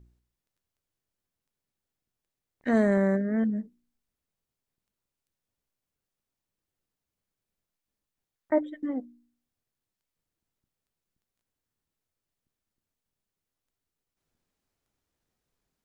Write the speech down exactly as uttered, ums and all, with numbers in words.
อ่าใช่ใช่